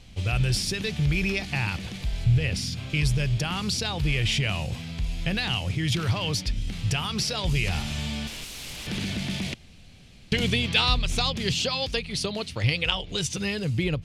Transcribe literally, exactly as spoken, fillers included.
On the Civic Media app. This is the Dom Salvia Show. And now, here's your host, Dom Salvia. To the Dom Salvia Show. Thank you so much for hanging out, listening, and being a